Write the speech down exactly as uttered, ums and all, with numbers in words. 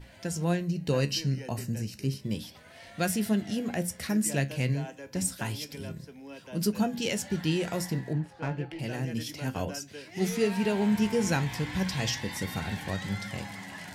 Das wollen die Deutschen offensichtlich nicht. Was sie von ihm als Kanzler kennen, das reicht ihnen. Und so kommt die S P D aus dem Umfragekeller nicht heraus, wofür wiederum die gesamte Parteispitze Verantwortung trägt.